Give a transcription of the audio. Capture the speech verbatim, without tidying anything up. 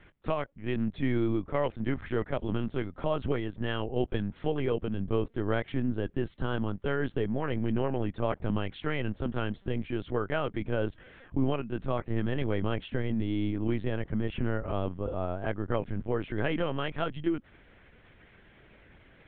talking to Carlton Duper Show a couple of minutes ago. Causeway is now open, fully open in both directions. At this time on Thursday morning, we normally talk to Mike Strain, and sometimes things just work out because we wanted to talk to him anyway. Mike Strain, the Louisiana Commissioner of uh, Agriculture and Forestry. How you doing, Mike? How'd you do it?